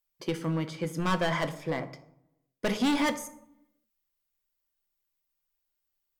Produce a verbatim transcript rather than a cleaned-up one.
from which his mother had fled. But he had